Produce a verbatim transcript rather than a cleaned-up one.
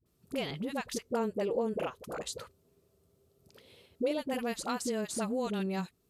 kenen hyväksi kantelu on ratkaistu. Mielenterveysasioissa huonon ja